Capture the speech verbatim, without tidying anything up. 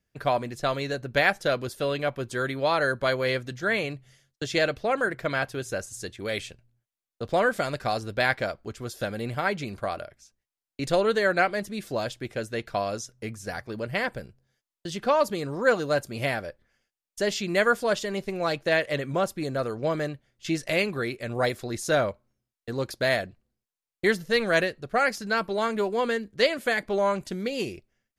called me to tell me that the bathtub was filling up with dirty water by way of the drain, so she had a plumber to come out to assess the situation. The plumber found the cause of the backup, which was feminine hygiene products. He told her they are not meant to be flushed because they cause exactly what happened. So she calls me and really lets me have it. Says she never flushed anything like that and it must be another woman. She's angry and rightfully so. It looks bad. Here's the thing, Reddit. The products did not belong to a woman. They in fact belong to me.